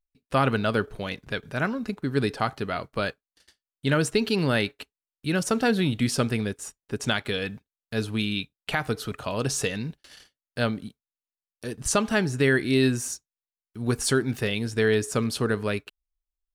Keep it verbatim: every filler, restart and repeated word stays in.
thought of another point that, that I don't think we really talked about, but, you know, I was thinking like, you know, sometimes when you do something that's, that's not good, as we Catholics would call it, a sin, um, sometimes there is, with certain things, there is some sort of like